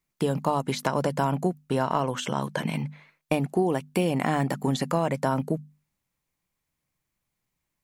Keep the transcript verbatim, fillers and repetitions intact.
Keittiön kaapista otetaan kuppia aluslautanen. En kuule teen ääntä, kun se kaadetaan kuppia.